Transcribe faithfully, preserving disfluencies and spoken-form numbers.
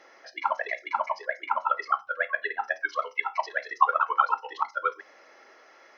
We cannot dedicate, we cannot consider, we cannot follow this route. The brain when living and death do struggle, given consideration is however that proposal for this route, the world